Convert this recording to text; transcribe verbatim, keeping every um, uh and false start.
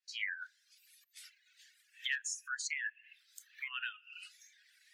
here. Yes, firsthand. Come on up.